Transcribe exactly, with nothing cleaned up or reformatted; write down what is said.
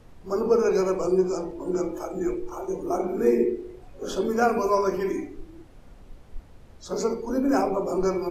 मनपर्ने गरेर भन्ने भन्ने थाल्ने थाल्ने लाग्ने संविधान बनाउँदाखेरि संसद कुनै पनि हालतमा भङ्ग